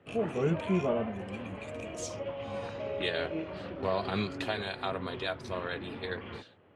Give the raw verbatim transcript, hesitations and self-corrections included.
더 넓기 바라는 거구나. Yeah. Well, I'm kind of out of my depth already here.